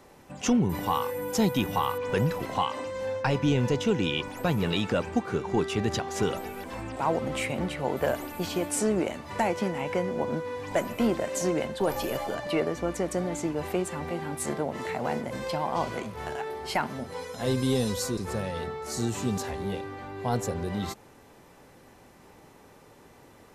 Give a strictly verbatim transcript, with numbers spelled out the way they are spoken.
中文化、在地化、本土化 ，I B M 在这里扮演了一个不可或缺的角色，把我们全球的一些资源带进来，跟我们本地的资源做结合，觉得说这真的是一个非常非常值得我们台湾人骄傲的一个项目。I B M 是在资讯产业发展的历史。